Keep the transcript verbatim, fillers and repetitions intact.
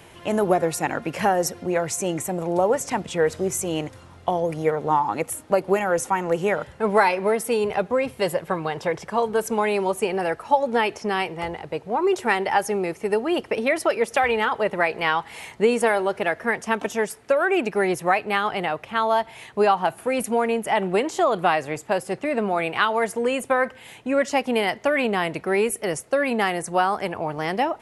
in the Weather Center because we are seeing some of the lowest temperatures we've seen all year long. It's like winter is finally here. Right. We're seeing a brief visit from winter. It's cold this morning. We'll see another cold night tonight and then a big warming trend as we move through the week. But here's what you're starting out with right now. These are a look at our current temperatures. thirty degrees right now in Ocala. We all have freeze warnings and wind chill advisories posted through the morning hours. Leesburg, you were checking in at thirty-nine degrees. It is thirty-nine as well in Orlando.